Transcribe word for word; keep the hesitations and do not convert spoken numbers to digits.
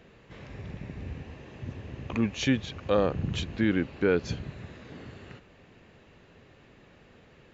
включить а четыре пять